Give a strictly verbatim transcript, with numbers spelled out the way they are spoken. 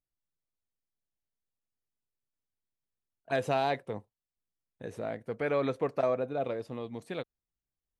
Exacto, exacto. Pero los portadores de las redes son los murciélagos.